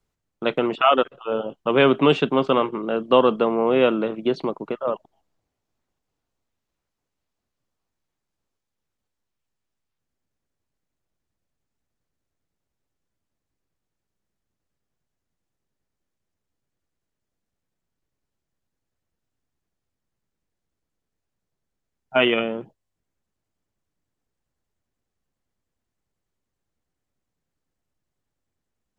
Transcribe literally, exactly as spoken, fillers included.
لكن مش عارف. آه، طب هي بتنشط مثلا الدورة الدموية اللي في جسمك وكده ولا؟ ايوه ايوه.